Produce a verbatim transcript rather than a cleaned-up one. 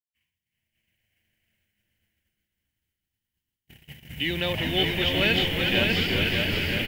Do you know what a wolf whistle is?